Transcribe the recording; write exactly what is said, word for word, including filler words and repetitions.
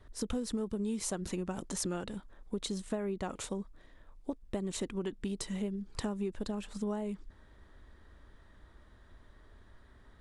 Suppose Milburn knew something about this murder, which is very doubtful. What benefit would it be to him to have you put out of the way?